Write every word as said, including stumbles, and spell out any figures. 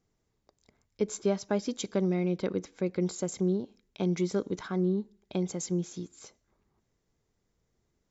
It's their spicy chicken marinated with fragrant sesame and drizzled with honey and sesame seeds.